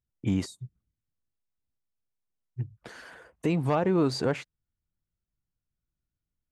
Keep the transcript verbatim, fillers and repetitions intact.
Isso. Tem vários, eu acho,